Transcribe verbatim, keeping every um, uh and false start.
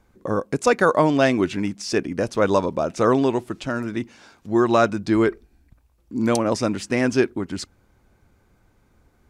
Or it's like our own language in each city. That's what I love about it. It's our own little fraternity. We're allowed to do it. No one else understands it, which is